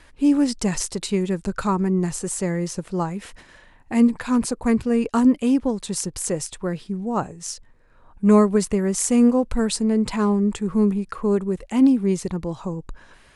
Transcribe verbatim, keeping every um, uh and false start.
He was destitute of the common necessaries of life, and consequently unable to subsist where he was, nor was there a single person in town to whom he could with any reasonable hope